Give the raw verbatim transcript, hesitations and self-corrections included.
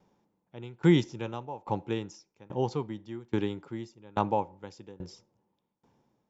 An increase in the number of complaints can also be due to the increase in the number of residents.